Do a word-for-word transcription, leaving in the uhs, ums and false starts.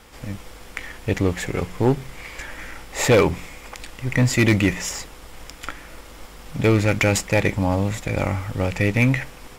Okay. It looks real cool. So you can see the GIFs. Those are just static models that are rotating.